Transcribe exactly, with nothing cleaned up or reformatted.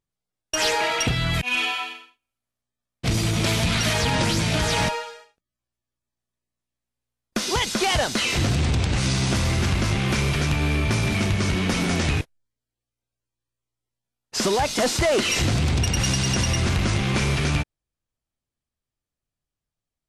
Let's get him! Select a state.